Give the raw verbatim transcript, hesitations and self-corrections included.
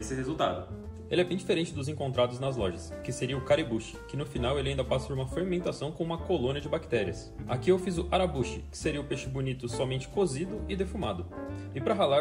esse resultado. Ele é bem diferente dos encontrados nas lojas, que seria o Karibushi, que no final ele ainda passa por uma fermentação com uma colônia de bactérias. Aqui eu fiz o Arabushi, que seria o peixe bonito somente cozido e defumado. E para ralar